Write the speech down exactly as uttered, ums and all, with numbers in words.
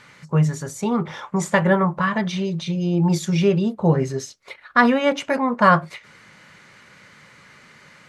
coisas assim, o Instagram não para de de me sugerir coisas. Aí eu ia te perguntar